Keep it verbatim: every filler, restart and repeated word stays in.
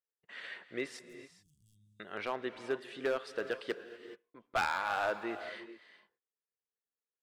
Mais c'est un genre d'épisode filler, c'est-à-dire qu'il y a pas des...